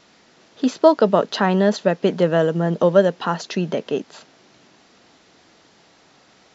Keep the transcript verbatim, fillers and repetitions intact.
he spoke about China's rapid development over the past three decades